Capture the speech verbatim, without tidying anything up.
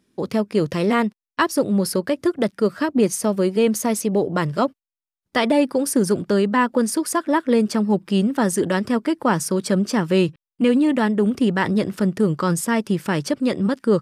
theo kiểu Thái Lan, áp dụng một số cách thức đặt cược khác biệt so với game Saisibo bản gốc. Tại đây cũng sử dụng tới ba quân xúc xắc lắc lên trong hộp kín và dự đoán theo kết quả số chấm trả về. Nếu như đoán đúng thì bạn nhận phần thưởng, còn sai thì phải chấp nhận mất cược.